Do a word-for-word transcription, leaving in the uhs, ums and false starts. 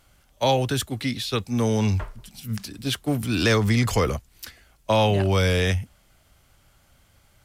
og det skulle give sådan nogle... Det skulle lave vilde krøller. Og ja. øh,